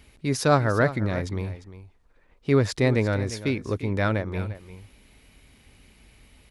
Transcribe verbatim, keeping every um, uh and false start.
You saw her recognize me. He was standing on his feet looking down at me.